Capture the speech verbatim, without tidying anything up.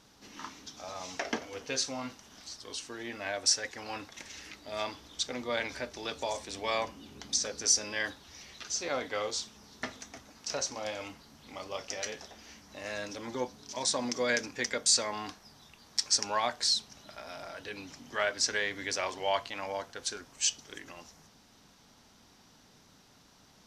Um, with this one, still free, and I have a second one. Um, I'm just going to go ahead and cut the lip off as well. Set this in there. See how it goes. Test my um, my luck at it. And I'm gonna go. Also, I'm gonna go ahead and pick up some some rocks. Uh, I didn't grab it today because I was walking. I walked up to the, you know,